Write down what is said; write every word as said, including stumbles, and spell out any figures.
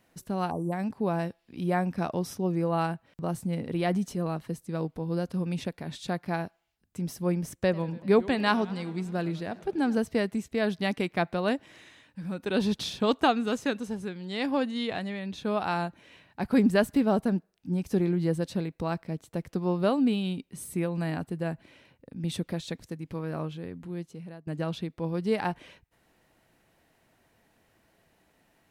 Dostala aj Janku a Janka oslovila vlastne riaditeľa festivalu Pohoda, toho Miša Kaščáka, tým svojím spevom. Ja úplne náhodne ju vyzvali, že a poď nám zaspievať, ty spievaš v nejakej kapele. Tak teda, že čo tam zaspievam, to sa sem nehodí a neviem čo. A ako im zaspieval, tam niektorí ľudia začali plakať. Tak to bolo veľmi silné a teda Mišo Kaščák vtedy povedal, že budete hrať na ďalšej Pohode a